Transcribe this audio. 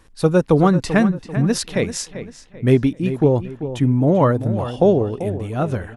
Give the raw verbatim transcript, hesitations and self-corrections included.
so that the one-tenth in this case may be equal to more than the whole in the other.